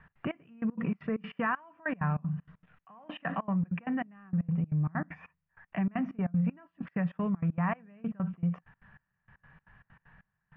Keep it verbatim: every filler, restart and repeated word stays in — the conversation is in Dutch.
Dit e-book is speciaal voor jou. Als je al een bekende naam bent in je markt en mensen jou zien als succesvol, maar jij weet dat dit